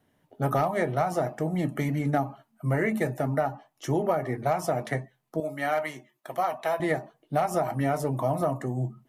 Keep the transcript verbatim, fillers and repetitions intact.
၎င်းရဲ့လစာတိုးမြင့်ပေးပြီးနောက်အမေရိကန်သမ္မတဂျိုးဘိုင်ဒန်လစာထက်ပိုများပြီးကမ္ဘာတတိယလစာအများဆုံးခေါင်းဆောင်တူ